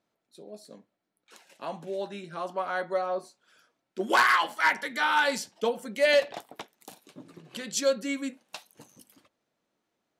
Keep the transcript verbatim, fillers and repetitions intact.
It's awesome. I'm Baldy. How's my eyebrows? The wow factor, guys! Don't forget, get your D V D.